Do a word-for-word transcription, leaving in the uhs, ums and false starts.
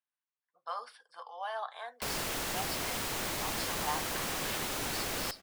Both the oil and distilled vegetables also have commercial uses.